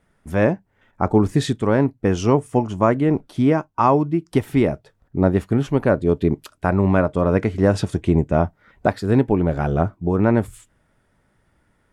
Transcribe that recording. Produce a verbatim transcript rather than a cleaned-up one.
Β. Ακολουθεί Citroën, Peugeot, Volkswagen, Kia, Audi και Fiat. Να διευκρινίσουμε κάτι, ότι τα νούμερα τώρα, δέκα χιλιάδες αυτοκίνητα, εντάξει, δεν είναι πολύ μεγάλα. Μπορεί να είναι